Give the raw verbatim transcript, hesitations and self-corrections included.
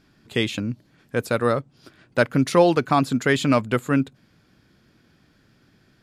et cetera, that control the concentration of different